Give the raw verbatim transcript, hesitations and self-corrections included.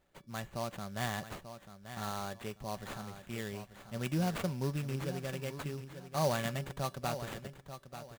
my thoughts on that. Uh, Jake Paul versus Tommy Fury. And we do have some movie news that we gotta get to. Oh, and I meant to talk about this.